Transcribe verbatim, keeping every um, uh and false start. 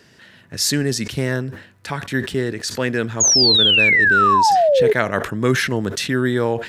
As soon as you can, talk to your kid, explain to them how cool of an event it is, check out our promotional material,